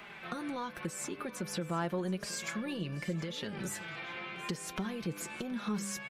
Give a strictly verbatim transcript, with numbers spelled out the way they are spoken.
Unlock the secrets of survival in extreme conditions. Despite its inhospitable